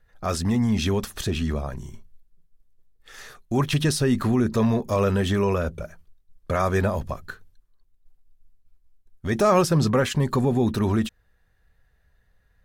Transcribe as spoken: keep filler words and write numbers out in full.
a změní život v přežívání. Určitě se jí kvůli tomu ale nežilo lépe. Právě naopak. Vytáhl jsem z brašny kovovou truhličku